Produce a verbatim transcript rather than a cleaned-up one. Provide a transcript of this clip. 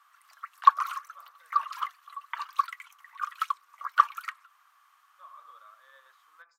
No, allora, eh, su Next